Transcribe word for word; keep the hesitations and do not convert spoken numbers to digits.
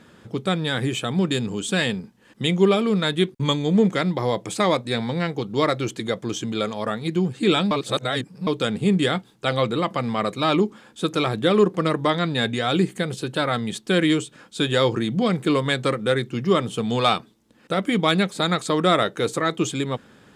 Kutannya Hishamuddin Hussein. Minggu lalu Najib mengumumkan bahwa pesawat yang mengangkut dua ratus tiga puluh sembilan orang itu hilang saat Lautan Hindia tanggal delapan Maret lalu setelah jalur penerbangannya dialihkan secara misterius sejauh ribuan kilometer dari tujuan semula. Tapi banyak sanak saudara ke seratus lima puluh